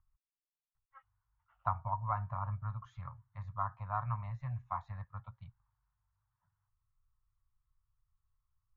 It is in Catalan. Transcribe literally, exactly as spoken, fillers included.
Tampoc va entrar en producció, es va quedar només en fase de prototip.